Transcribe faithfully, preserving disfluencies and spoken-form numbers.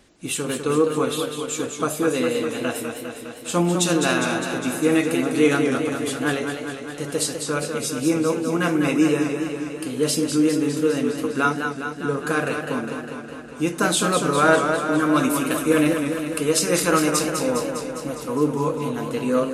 y sobre todo pues su espacio de, de raza. Son muchas las peticiones que nos llegan de los profesionales de este sector exigiendo unas medidas que ya se incluyen dentro de nuestro plan Lorca Responde. Y es tan solo aprobar unas modificaciones que ya se dejaron hechas por nuestro grupo en la anterior